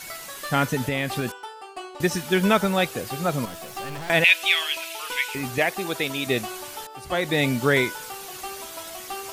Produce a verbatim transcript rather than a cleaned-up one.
constant dance for the. This is there's nothing like this. There's nothing like this. And, and F D R is the perfect, exactly what they needed, despite being great.